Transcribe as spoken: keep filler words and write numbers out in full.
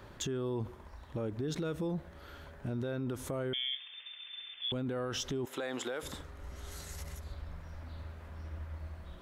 till like this level, and then the fire when there are still flames left.